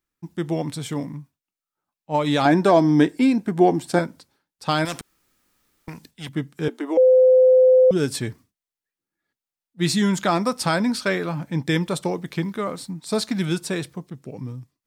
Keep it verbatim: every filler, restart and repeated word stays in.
beboermutationen. Og i ejendommen med én beboermutant tegner i beboer udad til. Hvis I ønsker andre tegningsregler end dem, der står i bekendtgørelsen, så skal de vedtages på beboermødet.